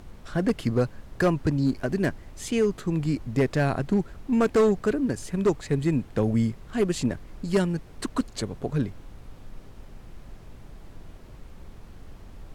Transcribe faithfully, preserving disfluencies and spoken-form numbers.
ꯊꯥꯗꯈꯤꯕ company ꯑꯗꯨꯅ ꯁꯦꯜ-ꯊꯨꯝꯒꯤ data ꯑꯗꯨ ꯃꯇꯧ ꯀꯔꯝꯅ ꯁꯦꯝꯗꯣꯛ-ꯁꯦꯝꯖꯤꯟ ꯇꯧꯏ ꯍꯥꯏꯕꯁꯤꯅ ꯌꯥꯝꯅ ꯇꯨꯀꯠꯆꯕ ꯄꯣꯛꯍꯜꯂꯤ꯫